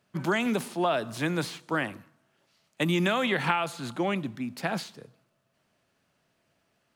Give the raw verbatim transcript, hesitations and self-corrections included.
bring the floods in the spring, and you know your house is going to be tested.